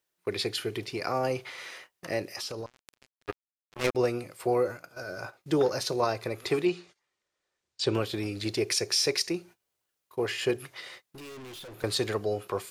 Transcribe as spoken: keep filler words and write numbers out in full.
forty-six fifty Ti, and S L I, enabling for uh, dual S L I connectivity, similar to the G T X six sixty. Of course, should give you some considerable performance.